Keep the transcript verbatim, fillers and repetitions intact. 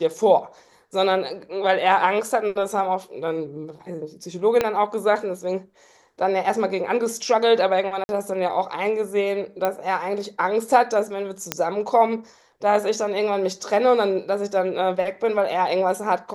dir vor. Sondern äh, weil er Angst hat, und das haben auch dann weiß nicht, die Psychologin dann auch gesagt, und deswegen dann ja erstmal gegen angestruggelt, aber irgendwann hat er das dann ja auch eingesehen, dass er eigentlich Angst hat, dass wenn wir zusammenkommen, dass ich dann irgendwann mich trenne und dann, dass ich dann äh, weg bin, weil er irgendwas hat